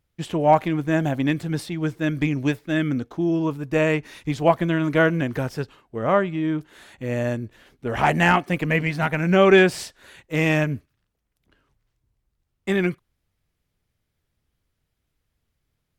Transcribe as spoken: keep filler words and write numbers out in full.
Used to walking with them, having intimacy with them, being with them in the cool of the day. He's walking there in the garden, and God says, where are you? And they're hiding out, thinking maybe he's not going to notice. And in an